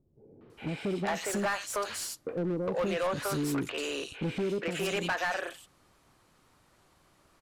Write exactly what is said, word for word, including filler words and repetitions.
hacer gastos onerosos porque prefiere pagar